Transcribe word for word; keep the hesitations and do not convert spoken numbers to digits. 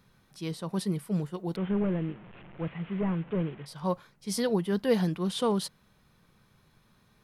接受，或是你父母说我都是为了你，我才是这样对你的时候，其实我觉得对很多受